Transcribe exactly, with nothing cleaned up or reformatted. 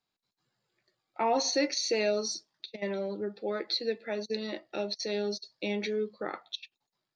All six sales channels report to the President of Sales, Andrew Crouch.